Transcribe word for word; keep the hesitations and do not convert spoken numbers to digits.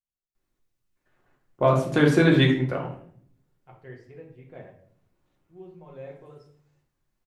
Passa a terceira dica, então. A terceira dica é: suas moléculas